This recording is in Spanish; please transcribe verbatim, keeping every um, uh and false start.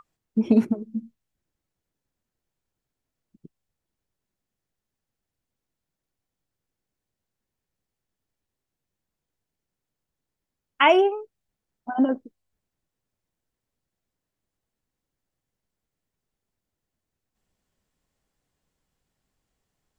Hay, bueno,